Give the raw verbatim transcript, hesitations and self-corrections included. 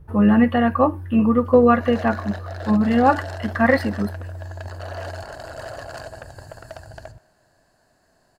lanetarako inguruko uharteetako obreroak ekarri zituzten.